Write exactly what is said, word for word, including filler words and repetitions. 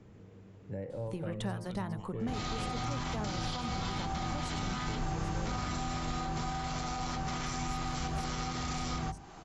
The return that Anna could make was to take Daryl from him without question.